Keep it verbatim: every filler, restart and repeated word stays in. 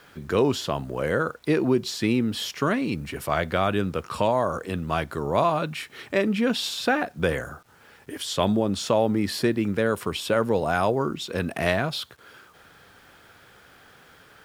go somewhere, it would seem strange if I got in the car in my garage and just sat there. If someone saw me sitting there for several hours and asked,